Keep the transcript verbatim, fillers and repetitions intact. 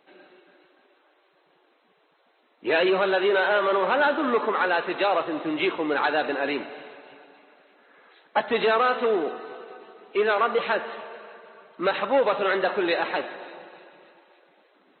يا أيها الذين آمنوا هل أدلكم على تجارة تنجيكم من عذاب أليم. التجارات إذا ربحت محبوبة عند كل أحد،